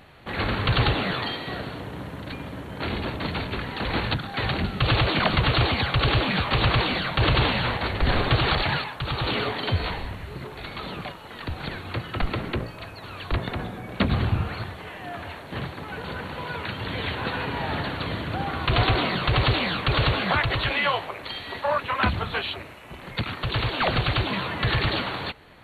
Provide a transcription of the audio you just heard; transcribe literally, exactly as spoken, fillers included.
Package in the open. Converge on that position.